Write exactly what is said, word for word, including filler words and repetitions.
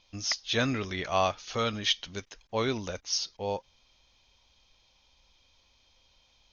generally are furnished with oilets or